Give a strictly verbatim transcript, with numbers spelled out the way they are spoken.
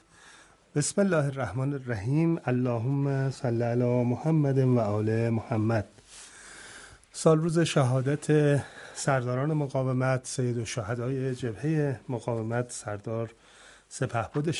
بسم الله الرحمن الرحیم. اللهم صل علی محمد و آل محمد. سال روز شهادت سرداران مقاومت، سید الشهدای جبهه مقاومت، سردار سپهبد